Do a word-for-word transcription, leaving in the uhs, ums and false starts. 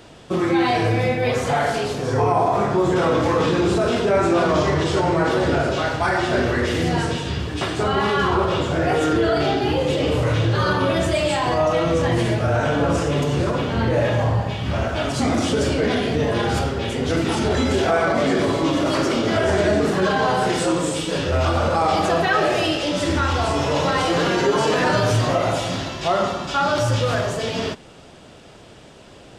Right, very, very selfish. Oh, it goes down the world. The study does show my my vibration. Wow, that's really amazing. Um, there's a uh, ten percent. It's a foundry in Chicago by uh, Carlos Carlos Segura is the name.